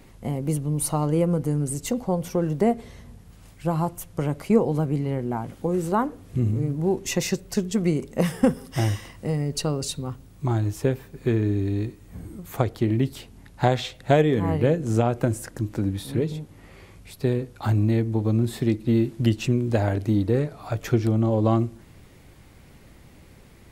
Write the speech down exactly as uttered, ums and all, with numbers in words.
e, biz bunu sağlayamadığımız için kontrolü de rahat bırakıyor olabilirler. O yüzden hı hı. E, bu şaşırtıcı bir evet. e, çalışma. Maalesef e, fakirlik her her yönüyle her zaten sıkıntılı bir süreç. Hı hı. İşte anne babanın sürekli geçim derdiyle çocuğuna olan